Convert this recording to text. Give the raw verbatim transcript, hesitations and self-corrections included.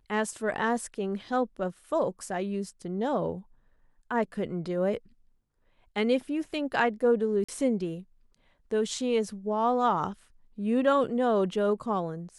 As for asking help of folks I used to know, I couldn't do it. And if you think I'd go to Lucindy, though she is wall off, you don't know Joe Collins.